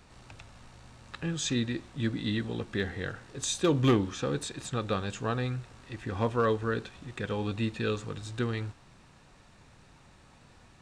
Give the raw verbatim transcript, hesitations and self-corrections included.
And you'll see the U B E will appear here. It's still blue, so it's it's not done. It's running. If you hover over it, you get all the details, what it's doing.